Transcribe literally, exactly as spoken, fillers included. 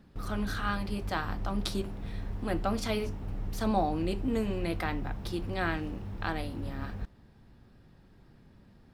ค่อนข้างที่จะต้องคิดเหมือนต้องใช้สมองนิดนึงในการแบบคิดงานอะไรอย่างเงี้ย